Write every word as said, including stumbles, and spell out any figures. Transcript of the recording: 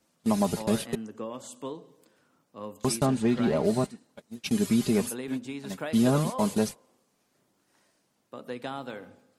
Nochmal bekräftigt. Russland will die eroberten ukrainischen Gebiete jetzt annektieren und lässt